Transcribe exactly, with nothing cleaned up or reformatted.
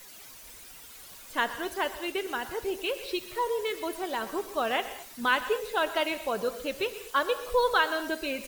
ছাত্রছাত্রীদের মাথা থেকে শিক্ষা ঋণের বোঝা লাঘব করার মার্কিন সরকারের পদক্ষেপে আমি খুব আনন্দ পেয়েছি।